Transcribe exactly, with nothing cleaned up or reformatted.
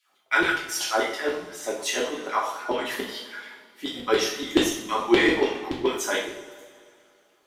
Allerdings Scheitern Sanktionen auch häufig, wie beispielsweise Zimbabwe und Kuba zeigen.